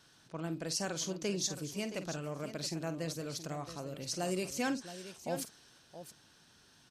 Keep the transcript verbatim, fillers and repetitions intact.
por la empresa resulte insuficiente para los representantes de los trabajadores. La dirección ofrece